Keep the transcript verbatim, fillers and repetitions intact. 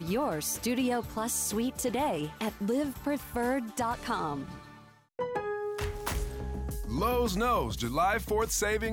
your Studio Plus suite today at live preferred dot com. Lowe's knows July fourth savings